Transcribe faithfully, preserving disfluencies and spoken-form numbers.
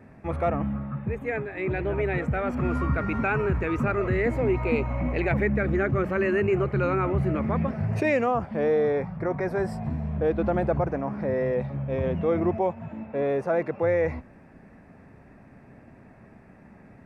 Cristian, en la nómina estabas como subcapitán, te avisaron de eso y que el gafete al final cuando sale Denis no te lo dan a vos sino a Papa. Sí, no, eh, creo que eso es eh, totalmente aparte, ¿no? Eh, eh, todo el grupo eh, sabe que puede